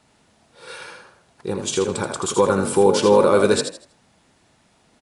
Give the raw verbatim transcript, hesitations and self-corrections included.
The Empress Children Tactical Squad and the Forge Lord over this.